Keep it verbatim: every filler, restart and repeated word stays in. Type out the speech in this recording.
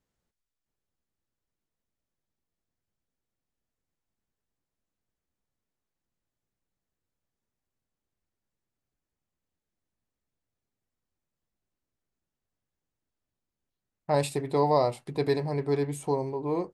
Ha işte bir de o var. Bir de benim hani böyle bir sorumluluğu